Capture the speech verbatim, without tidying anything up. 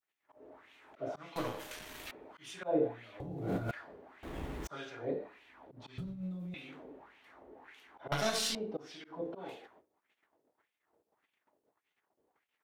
その頃イスラエルの王がそれぞれ自分の目に正しいとすることを